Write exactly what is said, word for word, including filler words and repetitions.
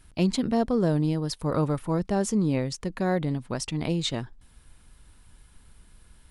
Ancient Babylonia was for over four thousand years the garden of Western Asia.